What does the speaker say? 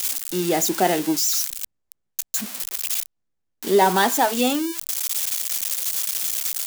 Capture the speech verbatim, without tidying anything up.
y azúcar al gusto. La masa bien